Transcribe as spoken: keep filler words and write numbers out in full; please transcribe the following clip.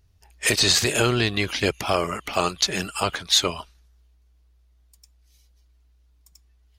It is the only nuclear power plant in Arkansas.